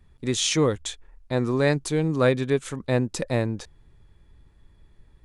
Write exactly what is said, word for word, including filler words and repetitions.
It is short, and the lantern lighted it from end to end.